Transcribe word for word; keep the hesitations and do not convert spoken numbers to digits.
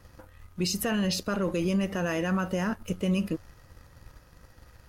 Bizitzaren esparru gehienetara eramatea etenik.